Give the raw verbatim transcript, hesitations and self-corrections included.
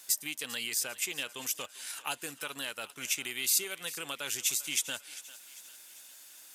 Действительно, есть сообщение о том, что от интернета отключили весь Северный Крым, а также частично